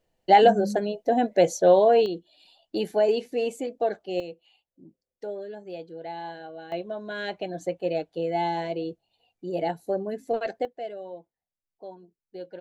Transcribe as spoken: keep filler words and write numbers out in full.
A los dos añitos empezó y y fue difícil porque todos los días lloraba: "Ay, mamá", que no se quería quedar y y era fue muy fuerte, pero con yo creo